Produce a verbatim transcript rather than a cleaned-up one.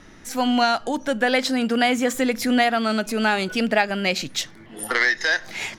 От далечна Индонезия селекционера на националния тим Драган Нешич. Здравейте!